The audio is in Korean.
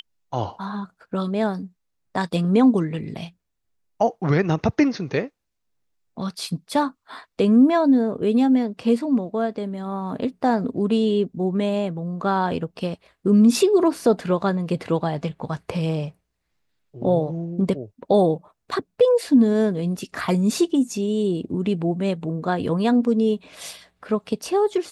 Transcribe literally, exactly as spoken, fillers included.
어. 아, 그러면 나 냉면 고를래. 어, 왜? 난 팥빙수인데? 어, 진짜? 냉면은, 왜냐면 계속 먹어야 되면 일단 우리 몸에 뭔가 이렇게 음식으로서 들어가는 게 들어가야 될 것 같아. 어, 근데, 오. 어, 팥빙수는 왠지 간식이지 우리 몸에 뭔가 영양분이 그렇게 채워줄